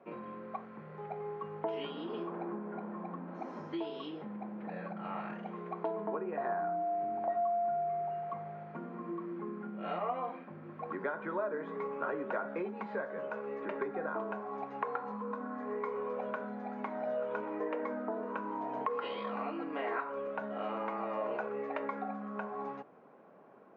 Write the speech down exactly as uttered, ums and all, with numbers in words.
G, C, and I. What do you have? Well, you've got your letters. Now you've got eighty seconds to think it out. Okay, on the map.